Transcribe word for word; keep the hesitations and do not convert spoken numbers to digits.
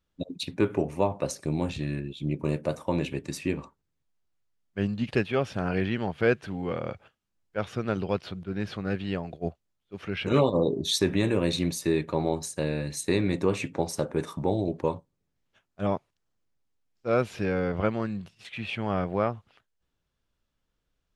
Un petit peu pour voir, parce que moi, je, je m'y connais pas trop, mais je vais te suivre. Mais une dictature, c'est un régime en fait où euh, personne n'a le droit de se donner son avis, en gros, sauf le chef. Non, euh, je sais bien le régime, c'est comment c'est, c'est, mais toi, tu penses que ça peut être bon ou pas? Alors, ça, c'est euh, vraiment une discussion à avoir.